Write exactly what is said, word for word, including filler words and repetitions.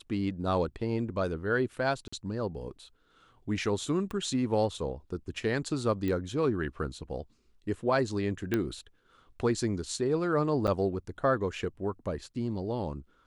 speed now attained by the very fastest mailboats, we shall soon perceive also that the chances of the auxiliary principle, if wisely introduced, placing the sailor on a level with the cargo ship worked by steam alone,